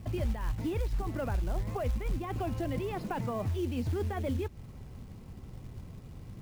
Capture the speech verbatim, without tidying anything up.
Tienda. ¿Quieres comprobarlo? Pues ven ya a Colchonerías Paco y disfruta del diez